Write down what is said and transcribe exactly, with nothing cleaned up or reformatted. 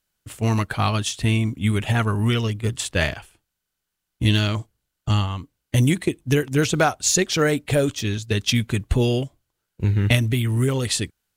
form a college team, you would have a really good staff, you know, um, and you could, there, there's about six or eight coaches that you could pull mm-hmm. and be really successful.